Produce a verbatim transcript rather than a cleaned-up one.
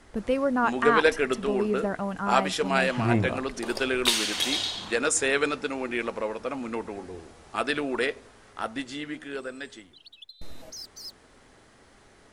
But they were not apt to believe their own eyes. ആവശ്യമായ മാറ്റങ്ങളും തിരുത്തലുകളും വരുത്തി ജനസേവനത്തിനു വേണ്ടിയുള്ള പ്രവർത്തനം മുന്നോട്ട് കൊണ്ടുപോകും. അതിലൂടെ അതിജീവിക്കുക തന്നെ ചെയ്യും.